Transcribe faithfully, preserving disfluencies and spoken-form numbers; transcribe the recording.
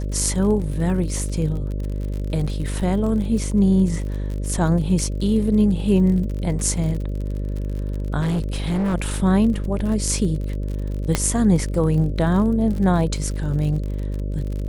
so very still, and he fell on his knees, sung his evening hymn, and said, "I cannot find what I seek. The sun is going down and night is coming. The